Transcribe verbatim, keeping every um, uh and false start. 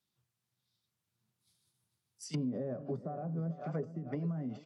Sim, é, o Sarabia eu acho que vai ser bem mais